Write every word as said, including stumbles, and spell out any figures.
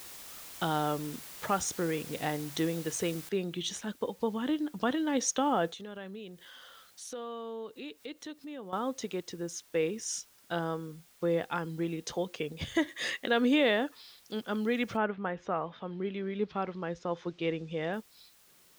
um prospering and doing the same thing, you're just like, but, but why didn't why didn't I start? You know what I mean? So it, it took me a while to get to this space um where I'm really talking. And I'm here. Mm, I'm really proud of myself. I'm really, really proud of myself for getting here.